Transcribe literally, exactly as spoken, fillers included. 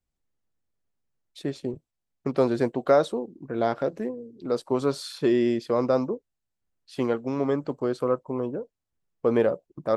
Sí, sí. Entonces, en tu caso, relájate, las cosas se, se van dando. Si en algún momento puedes hablar con ella, pues mira,